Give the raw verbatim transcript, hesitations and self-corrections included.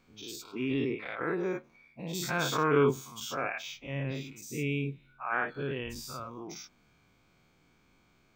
Just completely got rid of it and just kind of started over from scratch. And as you can see, I put in some